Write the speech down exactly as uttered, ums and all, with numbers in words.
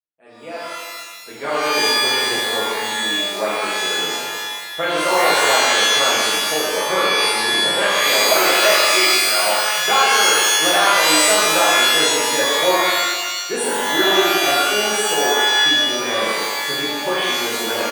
And yet, the government is pushing it so easily right this area. President Donald Trump is trying to pull the herd. Doctors, without some doctors, says, quote, this is really an insult to humanity to be pushing this